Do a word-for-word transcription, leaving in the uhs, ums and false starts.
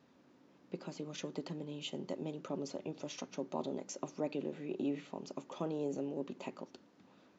because it will show determination that many problems of infrastructural bottlenecks, of regulatory reforms, of cronyism will be tackled.